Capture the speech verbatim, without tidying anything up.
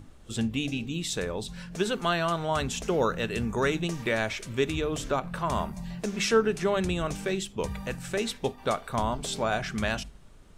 and D V D sales, visit my online store at engraving dash videos dot com and be sure to join me on Facebook at facebook dot com slash master